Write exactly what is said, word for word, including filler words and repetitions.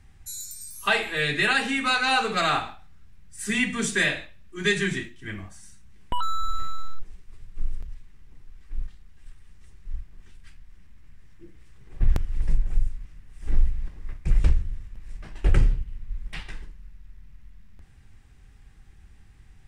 はい、えー、デラヒーバーガードからスイープして腕十字決めます。